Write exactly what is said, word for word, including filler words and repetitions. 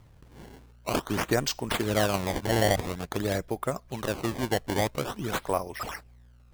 Els cristians consideraren l'Arnó Orr en aquella època un refugi de pirates i esclaus.